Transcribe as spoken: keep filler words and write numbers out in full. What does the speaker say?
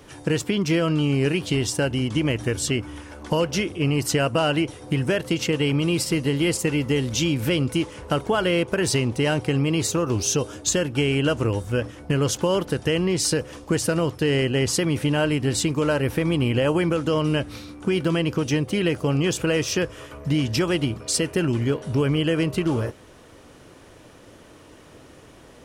respinge ogni richiesta di dimettersi. Oggi inizia a Bali il vertice dei ministri degli esteri del G venti, al quale è presente anche il ministro russo Sergei Lavrov. Nello sport, tennis, questa notte le semifinali del singolare femminile a Wimbledon. Qui Domenico Gentile con News Flash di giovedì sette luglio duemilaventidue.